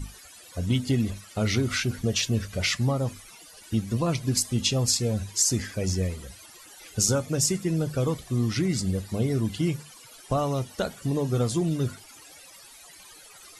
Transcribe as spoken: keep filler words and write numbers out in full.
обитель оживших ночных кошмаров, и дважды встречался с их хозяином. За относительно короткую жизнь от моей руки пало так много разумных